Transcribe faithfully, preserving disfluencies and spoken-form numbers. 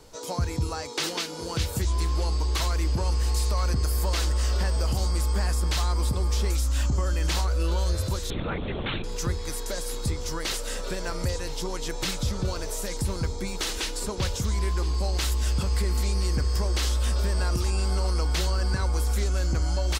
Party like one, one fifty-one Bacardi rum started the fun. Had the homies passing bottles, no chase, burning heart and lungs, but she liked it. Drinking specialty drinks. Then I met a Georgia peach who wanted sex on the beach, so I treated them both. A convenient approach. Then I leaned on the one I was feeling the most.